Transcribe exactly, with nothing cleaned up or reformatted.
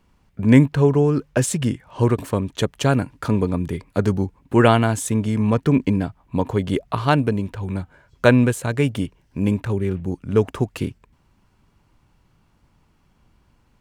ꯅꯤꯡꯊꯧꯔꯣꯜ ꯑꯁꯤꯒꯤ ꯍꯧꯔꯛꯐꯝ ꯆꯞꯆꯥꯅ ꯈꯪꯕ ꯉꯝꯗꯦ꯫ ꯑꯗꯨꯕꯨ ꯄꯨꯔꯥꯅꯥꯁꯤꯡꯒꯤ ꯃꯇꯨꯡ ꯏꯟꯅ ꯃꯈꯣꯏꯒꯤ ꯑꯍꯥꯟꯕ ꯅꯤꯡꯊꯧꯅ ꯀꯥꯟꯕ ꯁꯥꯒꯩꯒꯤ ꯅꯤꯡꯊꯧꯔꯦꯜꯕꯨ ꯂꯧꯊꯣꯛꯈꯤ꯫